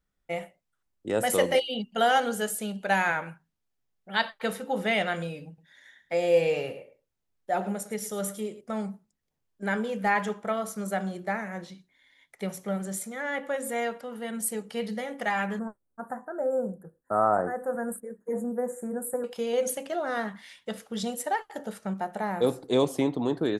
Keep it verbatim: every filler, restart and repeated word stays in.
É. E a Mas você sua? tem planos assim para. Ah, porque eu fico vendo, amigo, é, algumas pessoas que estão na minha idade ou próximos à minha idade, que tem uns planos assim, ai, pois é, eu tô vendo não sei o que de dar entrada no apartamento. Ai, Ai, tô vendo não sei o que de investir, não sei o que, não sei o que lá. Eu fico, gente, será que eu tô ficando para eu, trás? eu sinto muito isso.